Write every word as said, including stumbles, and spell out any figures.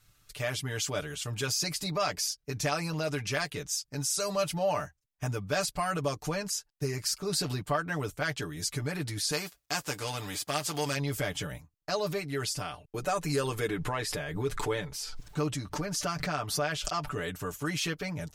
Cashmere sweaters from just sixty bucks, Italian leather jackets, and so much more. And the best part about Quince, they exclusively partner with factories committed to safe, ethical, and responsible manufacturing. Elevate your style without the elevated price tag with Quince. Go to quince.com slash upgrade for free shipping and